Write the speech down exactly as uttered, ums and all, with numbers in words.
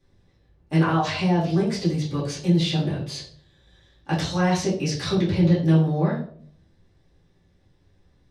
And I'll have links to these books in the show notes. A classic is Codependent No More.